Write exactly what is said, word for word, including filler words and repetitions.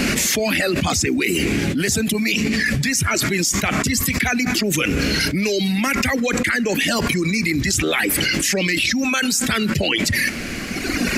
four helpers away. Listen to me. This has been statistically proven. No matter what kind of help you need in this life, from a human standpoint,